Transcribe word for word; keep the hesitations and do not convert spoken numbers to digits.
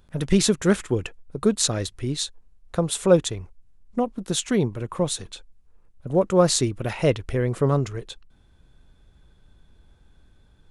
and a piece of driftwood, a good-sized piece, comes floating, not with the stream but across it. And what do I see but a head peering from under it?